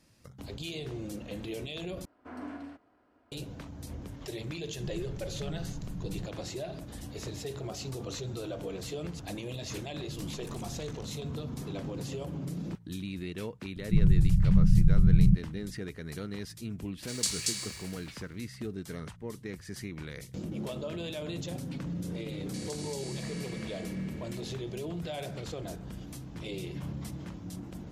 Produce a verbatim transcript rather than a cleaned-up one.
Aquí en, en Río Negro hay tres mil ochenta y dos personas con discapacidad, es el seis coma cinco por ciento de la población. A nivel nacional es un seis coma seis por ciento de la población. Lideró el área de discapacidad de la Intendencia de Canelones, impulsando proyectos como el servicio de transporte accesible. Y cuando hablo de la brecha, eh, pongo un ejemplo muy claro. Cuando se le pregunta a las personas, eh,